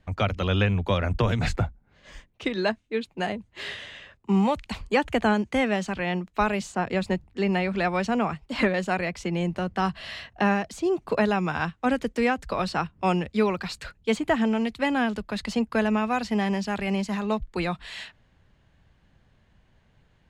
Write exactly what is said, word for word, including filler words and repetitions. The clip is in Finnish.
kartalle lennukoiran toimesta. Kyllä, just näin. Mutta jatketaan T V-sarjojen parissa, jos nyt Linnanjuhlia voi sanoa T V-sarjaksi, niin tota, äh, Sinkkuelämää, odotettu jatko-osa on julkaistu. Ja sitähän on nyt venailtu, koska Sinkkuelämää varsinainen sarja, niin sehän loppui jo